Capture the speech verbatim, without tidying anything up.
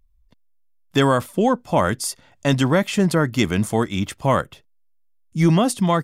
There are four parts, and directions are given for each part. You must mark